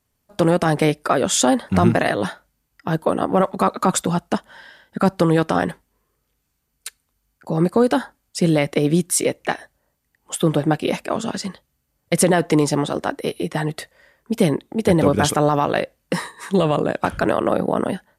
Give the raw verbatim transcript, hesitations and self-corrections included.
katsonut jotain keikkaa jossain mm-hmm. Tampereella aikoinaan vuonna kaksituhatta ja katsonut jotain koomikoita silleen, että ei vitsi, että musta tuntuu, että mäkin ehkä osaisin. Että se näytti niin semmoiselta, että ei, ei tämä nyt, miten, miten ne voi päästä lavalle, lavalle, vaikka ne on noin huonoja.